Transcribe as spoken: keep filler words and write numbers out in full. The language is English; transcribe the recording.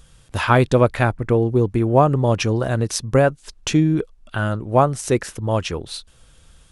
The height of a capital will be one module and its breadth two and one-sixth modules.